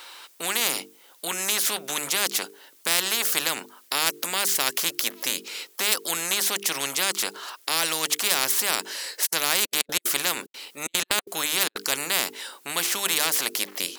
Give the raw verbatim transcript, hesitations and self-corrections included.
उ'नें उन्नी सौ बुंजा च पहली फिल्म आत्मा साखी कीती ते उन्नी सौ चरुंजा च आलोचकें आसेआ सराही गेदी फिल्म नीला कुयिल कन्नै मश्हूरी हासल कीती।